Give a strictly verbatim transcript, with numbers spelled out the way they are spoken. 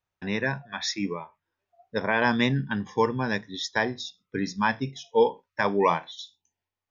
manera massiva, rarament en forma de cristalls prismàtics o tabulars.